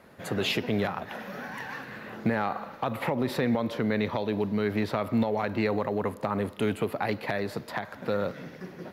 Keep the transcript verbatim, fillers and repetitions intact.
to the shipping yard. Now, I'd probably seen one too many Hollywood movies. I have no idea what I would have done if dudes with A Ks attacked the